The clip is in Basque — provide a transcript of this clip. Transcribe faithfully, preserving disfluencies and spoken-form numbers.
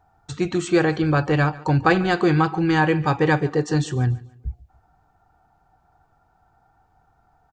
prostituzioarekin batera, konpainiako emakumearen papera betetzen zuen.